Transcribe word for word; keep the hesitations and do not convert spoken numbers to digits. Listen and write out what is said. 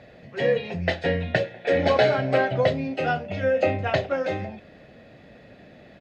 Playing it. Two of man come in from church with that person.